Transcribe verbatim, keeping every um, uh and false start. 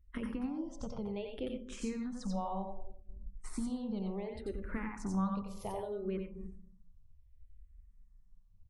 I gazed at the naked, cheerless wall, seamed and rent with cracks along its sallow width.